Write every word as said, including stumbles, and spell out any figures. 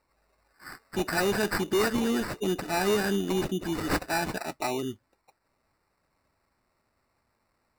Die Kaiser Tiberius und Trajan ließen diese Straße erbauen.